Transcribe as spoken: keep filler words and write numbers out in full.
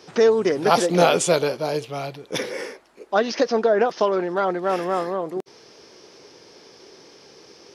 building. That's nuts, isn't it? That is mad. I just kept on going up, following him round and round and round and round.